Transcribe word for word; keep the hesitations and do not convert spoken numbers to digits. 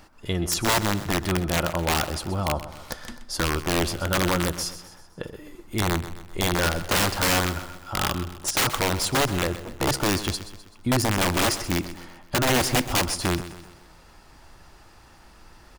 In Sweden, they're doing that a lot as well. So there's another one that's in in uh, downtown um, Stockholm, Sweden, that basically is just using their waste heat, and they use heat pumps to